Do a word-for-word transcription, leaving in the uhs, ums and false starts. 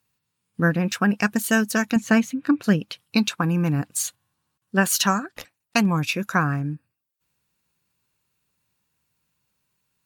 Murder in twenty episodes are concise and complete in twenty minutes. Less talk and more true crime.